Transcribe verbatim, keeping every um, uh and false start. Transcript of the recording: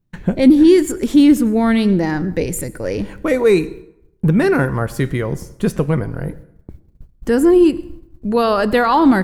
And he's he's warning them, basically. Wait, wait. The men aren't marsupials, just the women, right? Doesn't he? Well, they're all marsupials.